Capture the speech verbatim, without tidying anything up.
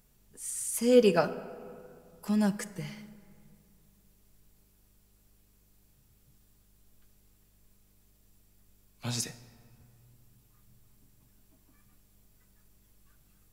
生理が来なくて。マジで？